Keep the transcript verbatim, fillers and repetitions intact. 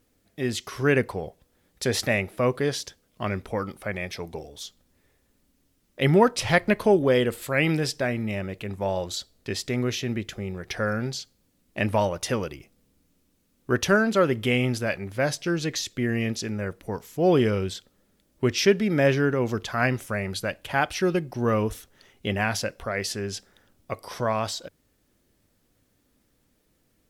is critical to staying focused on important financial goals. A more technical way to frame this dynamic involves distinguishing between returns and volatility. Returns are the gains that investors experience in their portfolios, which should be measured over time frames that capture the growth in asset prices across